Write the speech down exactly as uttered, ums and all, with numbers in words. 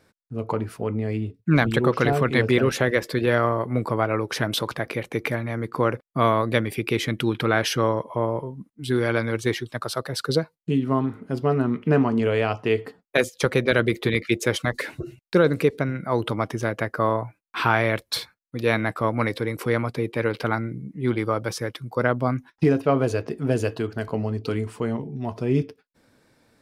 ez a kaliforniai Nem csak a kaliforniai bíróság, ezt ugye a munkavállalók sem szokták értékelni, amikor a gamification túltolása az ő ellenőrzésüknek a szakeszköze. Így van, ez már nem, nem annyira játék. Ez csak egy darabig tűnik viccesnek. Tulajdonképpen automatizálták a há er-t, ugye ennek a monitoring folyamatait, erről talán Júlival beszéltünk korábban. Illetve a vezet, vezetőknek a monitoring folyamatait.